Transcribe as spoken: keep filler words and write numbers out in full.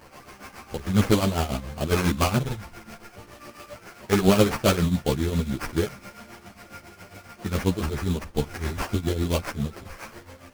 porque no se van a, a ver el mar, en lugar de estar en un polígono industrial. Y nosotros decimos, porque esto ya lo hacen otros.